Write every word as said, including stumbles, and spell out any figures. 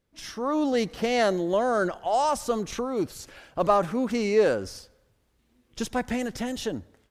truly can learn awesome truths about who He is just by paying attention